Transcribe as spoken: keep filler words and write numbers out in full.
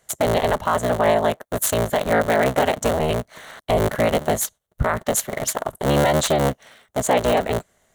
spin it in a positive way, like it seems that you're very good at doing, and created this practice for yourself. And you mentioned this idea of